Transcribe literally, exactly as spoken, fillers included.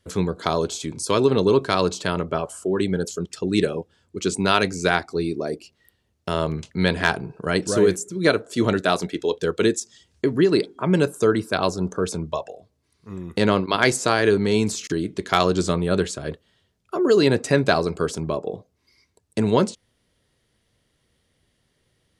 of whom are college students. So I live in a little college town about forty minutes from Toledo, which is not exactly like um, Manhattan, right? right? So it's we got a few hundred thousand people up there, but it's it really, I'm in a thirty thousand person bubble. Mm. And on my side of Main Street, the college is on the other side, I'm really in a ten thousand person bubble. And once